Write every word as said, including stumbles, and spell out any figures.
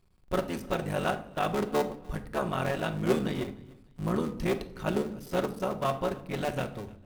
प्रतिस्पर्ध्याला ताबडतोब फटका मारायला मिळू नये म्हणून थेट खालून सर्व्हचा वापर केला जातो.